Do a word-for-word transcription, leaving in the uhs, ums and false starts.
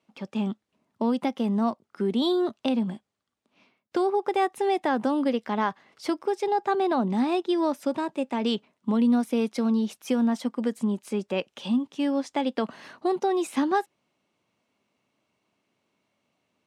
拠点、大分県のグリーンエルム。東北で集めたどんぐりから食事のための苗木を育てたり、森の成長に必要な植物について研究をしたりと、本当に様々